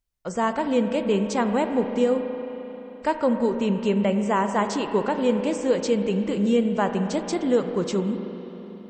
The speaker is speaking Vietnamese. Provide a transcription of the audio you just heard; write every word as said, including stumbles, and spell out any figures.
ra các liên kết đến trang web mục tiêu. Các công cụ tìm kiếm đánh giá giá trị của các liên kết dựa trên tính tự nhiên và tính chất chất lượng của chúng.